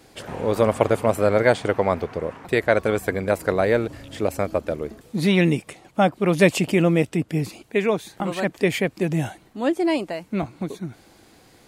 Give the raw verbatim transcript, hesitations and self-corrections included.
O zonă foarte frumoasă de alergat și recomand tuturor. Fiecare trebuie să se gândească la el și la sănătatea lui. Zilnic. Fac vreo zece kilometri pe zi. Pe jos. Am șaptezeci și șapte de ani. Mulți înainte? Nu, mulțumesc.